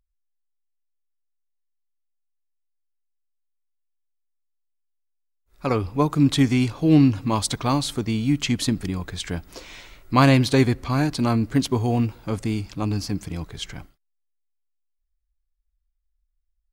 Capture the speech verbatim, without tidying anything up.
Hello, welcome to the Horn Masterclass for the YouTube Symphony Orchestra. My name's David Pyatt and I'm Principal Horn of the London Symphony Orchestra.